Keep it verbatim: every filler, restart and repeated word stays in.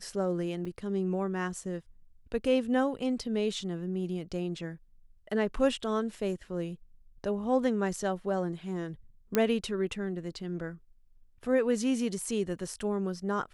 slowly and becoming more massive, but gave no intimation of immediate danger, and I pushed on faithfully, though holding myself well in hand, ready to return to the timber. For it was easy to see that the storm was not